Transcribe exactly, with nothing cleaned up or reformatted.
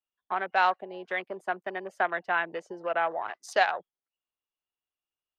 on a balcony drinking something in the summertime. This is what I want. So